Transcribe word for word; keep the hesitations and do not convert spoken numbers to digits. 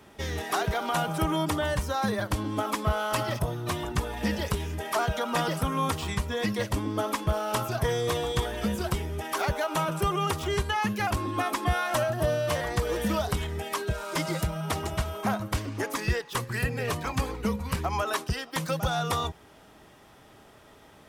Agamatulu Messiah mama Agamatulu Chideke mama Agamatulu Chideke mama Yeti ye chukwine dumu Amala kibi kobalo